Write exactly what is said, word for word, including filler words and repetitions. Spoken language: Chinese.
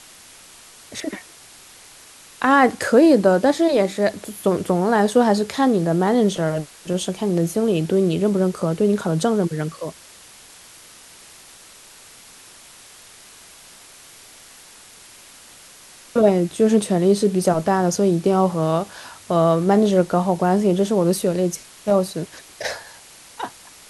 啊，可以的，但是也是总总的来说，还是看你的 manager，就是看你的经理对你认不认可，对你考的证认不认可。对，就是权力是比较大的，所以一定要和呃 manager 搞好关系，这是我的血泪教训。